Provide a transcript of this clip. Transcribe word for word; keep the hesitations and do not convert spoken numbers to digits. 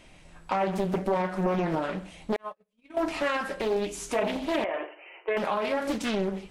I did the black runner line. Now, if you don't have a steady hand, then all you have to do